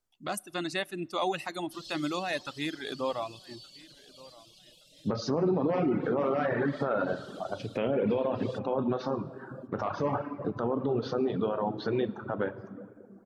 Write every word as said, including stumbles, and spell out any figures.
بس فانا شايف ان انتوا اول حاجه المفروض تعملوها هي تغيير الاداره على طول. بس برضه موضوع الاداره ده، يعني انت عشان تغير اداره انت تقعد مثلا بتاع شهر، انت برضه مستني اداره ومستني انتخابات.